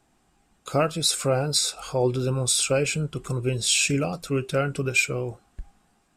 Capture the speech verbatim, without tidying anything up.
Curtis' friends hold a demonstration to convince Sheila to return to the show.